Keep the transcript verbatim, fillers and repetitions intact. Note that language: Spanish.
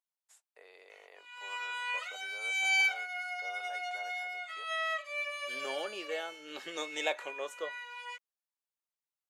Eh, ¿Por casualidad has alguna vez visitado la isla de Janitzio? No, ni idea, no, no, ni la conozco.